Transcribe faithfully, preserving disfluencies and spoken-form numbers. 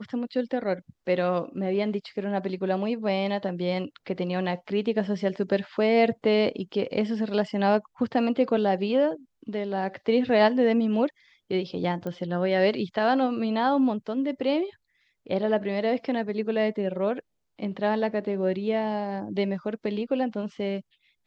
gusta mucho el terror, pero me habían dicho que era una película muy buena, también que tenía una crítica social súper fuerte y que eso se relacionaba justamente con la vida de la actriz real de Demi Moore. Yo dije, ya, entonces la voy a ver. Y estaba nominada a un montón de premios. Era la primera vez que una película de terror entraba en la categoría de mejor película, entonces